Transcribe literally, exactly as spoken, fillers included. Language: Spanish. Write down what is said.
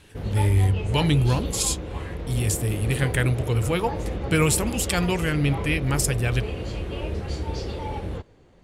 de bombing runs y, este, y dejan caer un poco de fuego, pero están buscando realmente más allá de